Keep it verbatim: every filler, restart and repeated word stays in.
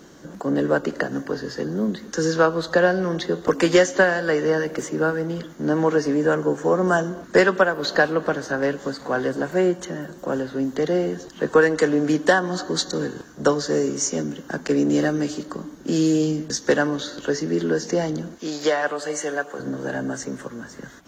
Con el Vaticano pues es el nuncio. Entonces va a buscar al nuncio porque ya está la idea de que sí va a venir. No hemos recibido algo formal, pero para buscarlo, para saber pues cuál es la fecha, cuál es su interés. Recuerden que lo invitamos justo el doce de diciembre a que viniera a México y esperamos recibirlo este año y ya Rosa Isela pues nos dará más información.